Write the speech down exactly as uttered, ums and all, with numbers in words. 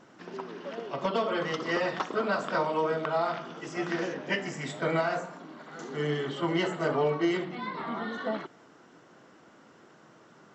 Ako dobre viete, štrnásteho novembra dvetisícštrnásť sú miestne voľby.